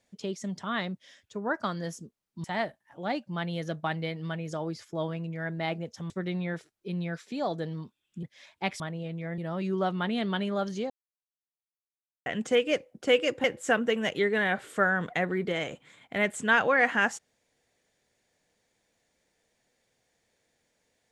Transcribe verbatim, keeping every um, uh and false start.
take some time to work on this set. Like money is abundant, money is always flowing, and you're a magnet to put in your in your field, and X money, and you're, you know, you love money and money loves you. And take it, take it, put something that you're going to affirm every day. And it's not where it has to